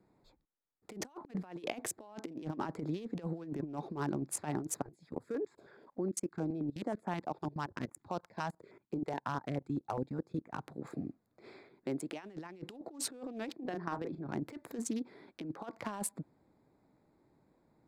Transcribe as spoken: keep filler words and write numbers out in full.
Den Talk mit Wally Export in ihrem Atelier wiederholen wir nochmal um zweiundzwanzig Uhr fünf und Sie können ihn jederzeit auch nochmal als Podcast in der A R D-Audiothek abrufen. Wenn Sie gerne lange Dokus hören möchten, dann habe ich noch einen Tipp für Sie. Im Podcast